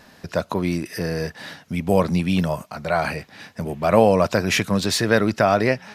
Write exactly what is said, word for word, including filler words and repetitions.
Takový e, výborný víno a dráhy, nebo Barolo a takhle všechno ze severu Itálie.